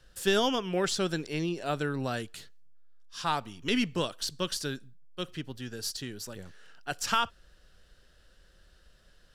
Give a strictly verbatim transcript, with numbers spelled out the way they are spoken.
Film more so than any other like hobby. Maybe books. Books to book people do this too. It's like yeah. a top